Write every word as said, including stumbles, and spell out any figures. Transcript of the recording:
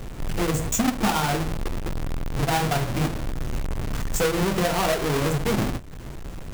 is two pi divided by b. So we look at how it is b.